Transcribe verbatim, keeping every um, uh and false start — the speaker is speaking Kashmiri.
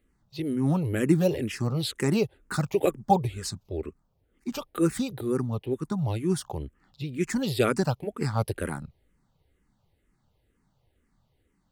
ز میون میڈی ویل انشورنس کرِ خرچک اکھ بوٚڑ حصہٕ پورٕ۔ یہ چھ کٲفی غیر متوقع تہٕ مایوس کن ز یہ چھنہٕ زیادٕ رقمک احاطہ کران۔